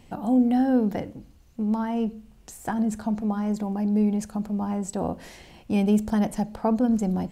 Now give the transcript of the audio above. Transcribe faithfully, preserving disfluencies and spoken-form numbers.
oh no, but my sun is compromised, or my moon is compromised, or you know, these planets have problems in my